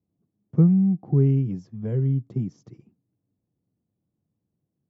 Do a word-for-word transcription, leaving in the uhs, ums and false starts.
Png kueh is very tasty.